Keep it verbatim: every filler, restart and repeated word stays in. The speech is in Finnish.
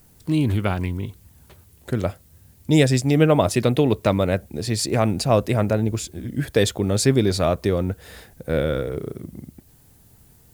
Niin hyvä nimi. Kyllä. Niin ja siis nimenomaan siitä on tullut tämmöinen, että siis ihan, sä oot ihan tämän niin kuin yhteiskunnan, sivilisaation öö,